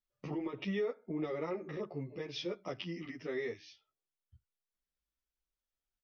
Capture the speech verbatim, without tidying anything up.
prometia una gran recompensa a qui li tragués.